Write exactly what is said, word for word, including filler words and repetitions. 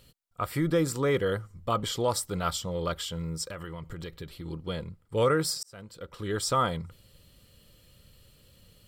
A few days later, Babiš lost the national elections everyone predicted he would win. Voters sent a clear sign.